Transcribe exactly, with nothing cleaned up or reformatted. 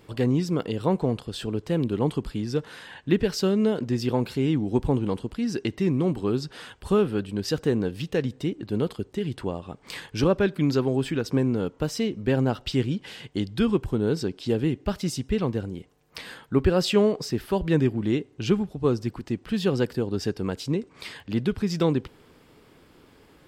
Organismes et rencontres sur le thème de l'entreprise, les personnes désirant créer ou reprendre une entreprise étaient nombreuses, preuve d'une certaine vitalité de notre territoire. Je rappelle que nous avons reçu la semaine passée Bernard Pierry et deux repreneuses qui avaient participé l'an dernier. L'opération s'est fort bien déroulée. Je vous propose d'écouter plusieurs acteurs de cette matinée. Les deux présidents des